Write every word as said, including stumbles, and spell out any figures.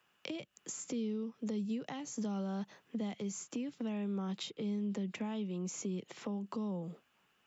It's still the U S dollar that is still very much in the driving seat for gold.